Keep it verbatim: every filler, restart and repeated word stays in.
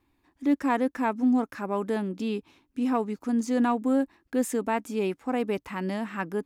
रोखा रोखा बुंहरखाबावदों दि बिहाव बिखुनजोनावबो गोसो बादियै फरायबाय थानो हागोत